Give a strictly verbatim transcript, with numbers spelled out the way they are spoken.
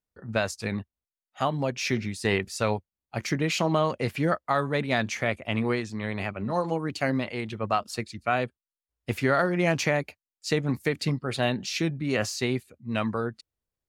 investing, how much should you save? So a traditional amount, if you're already on track anyways, and you're going to have a normal retirement age of about sixty-five, if you're already on track, saving fifteen percent should be a safe number